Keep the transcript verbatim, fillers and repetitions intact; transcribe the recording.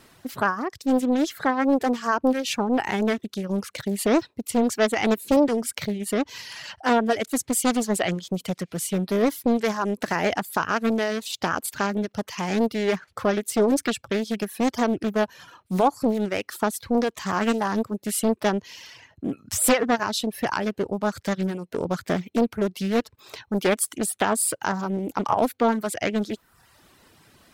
gefragt. Wenn Sie mich fragen, dann haben wir schon eine Regierungskrise beziehungsweise eine Findungskrise, äh, weil etwas passiert ist, was eigentlich nicht hätte passieren dürfen. Wir haben drei erfahrene, staatstragende Parteien, die Koalitionsgespräche geführt haben über Wochen hinweg, fast hundert Tage lang, und die sind dann sehr überraschend für alle Beobachterinnen und Beobachter implodiert. Und jetzt ist das ähm, am Aufbauen, was eigentlich